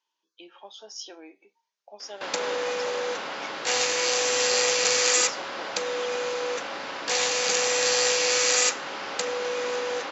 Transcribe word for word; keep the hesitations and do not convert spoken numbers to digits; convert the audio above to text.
et François Sirugue, conservateur et conservateur.